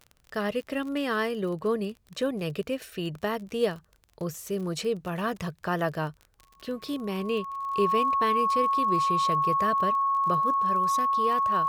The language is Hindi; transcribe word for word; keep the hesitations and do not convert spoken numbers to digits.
कार्यक्रम में आए लोगों ने जो नेगेटिव फीडबैक दिया उससे मुझे बड़ा धक्का लगा क्योंकि मैंने इवेंट मैनेजर की विशेषज्ञता पर बहुत भरोसा किया था।